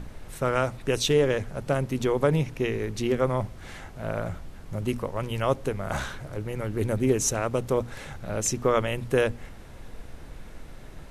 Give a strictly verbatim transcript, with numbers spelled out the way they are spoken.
farà piacere a tanti giovani che girano, eh, non dico ogni notte, ma almeno il venerdì e il sabato, eh, sicuramente